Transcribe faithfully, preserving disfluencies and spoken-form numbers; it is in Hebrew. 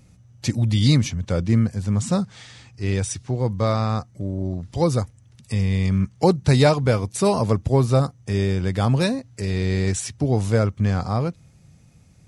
תיעודיים שמתעדים איזה מסע. הסיפור הבא הוא פרוזה. עוד תייר בארצו, אבל פרוזה לגמרי. סיפור הווה על פני הארץ.